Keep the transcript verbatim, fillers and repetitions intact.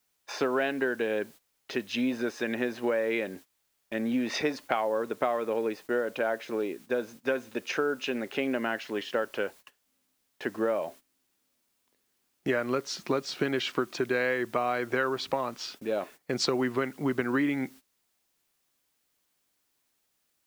surrender to to Jesus in his way and and use his power, the power of the Holy Spirit, to actually, does does the church and the kingdom actually start to to grow? Yeah, and let's let's finish for today by their response. Yeah. And so we've been we've been reading